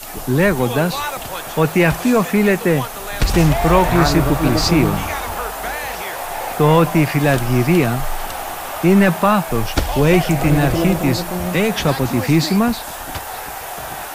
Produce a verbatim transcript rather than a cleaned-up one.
λέγοντας ότι αυτή οφείλεται στην πρόκληση του πλησίου. Το ότι η φιλαργυρία είναι πάθος που έχει την αρχή της έξω από τη φύση μας